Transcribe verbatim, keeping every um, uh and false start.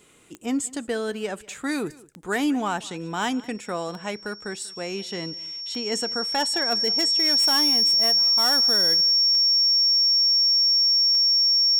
The instability of truth, brainwashing, mind control, and hyper-persuasion. She is a professor of the history of science at Harvard.